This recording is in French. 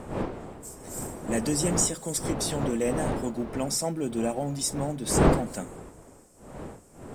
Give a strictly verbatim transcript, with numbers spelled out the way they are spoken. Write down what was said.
La deuxième circonscription de l'Aisne regroupe l'ensemble de l'arrondissement de Saint-Quentin.